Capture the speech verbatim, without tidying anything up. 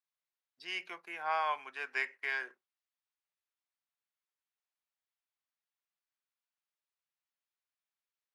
जी, क्योंकि हाँ, मुझे देख के